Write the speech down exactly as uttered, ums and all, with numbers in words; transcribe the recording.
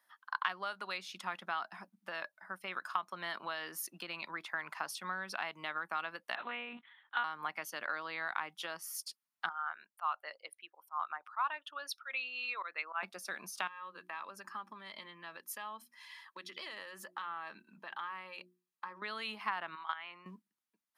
I love the way she talked about her, the her favorite compliment was getting return customers. I had never thought of it that way. Um, like I said earlier, I just um, thought that if people thought my product was pretty or they liked a certain style, that that was a compliment in and of itself, which it is. Um, but I I really had a mind